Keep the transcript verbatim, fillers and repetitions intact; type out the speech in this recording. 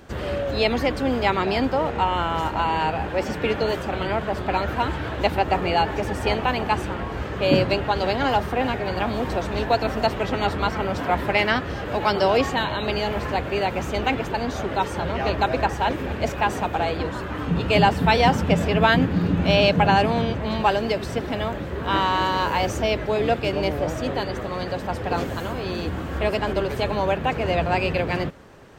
Y hemos hecho un llamamiento a, a ese espíritu de germanor, de esperanza, de fraternidad, que se sientan en casa, que ven, cuando vengan a la ofrena, que vendrán muchos, mil cuatrocientas personas más a nuestra ofrena, o cuando hoy se han venido a nuestra crida, que sientan que están en su casa, ¿no? Que el Capi Casal es casa para ellos, y que las fallas que sirvan eh, para dar un, un balón de oxígeno a, a ese pueblo que necesita en este momento esta esperanza, ¿no? Y creo que tanto Lucía como Berta, que de verdad que creo que han hecho